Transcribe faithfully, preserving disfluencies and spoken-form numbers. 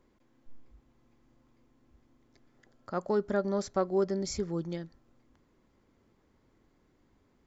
какой прогноз погоды на сегодня